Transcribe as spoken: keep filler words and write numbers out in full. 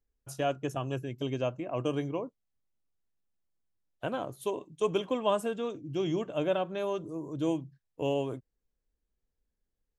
सियाद के सामने से निकल के जाती है, आउटर रिंग रोड, है ना। सो तो बिल्कुल वहां से जो जो यूट, अगर आपने वो जो वो